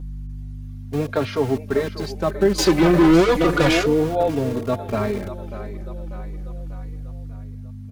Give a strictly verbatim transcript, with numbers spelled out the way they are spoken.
Um cachorro preto está perseguindo outro cachorro ao longo da praia.